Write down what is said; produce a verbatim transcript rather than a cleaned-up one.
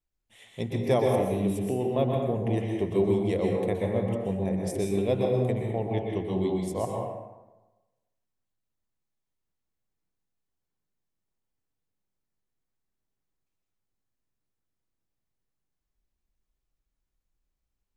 انت بتعرفي ان الفطور ما بتكون ريحته قوية او كذا، ما بتكون هاي، بس الغداء ممكن يكون ريحته قوية، صح؟